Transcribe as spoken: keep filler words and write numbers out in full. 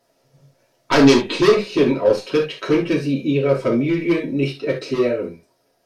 Einen Kirchenaustritt könnte sie ihrer Familie nicht erklären.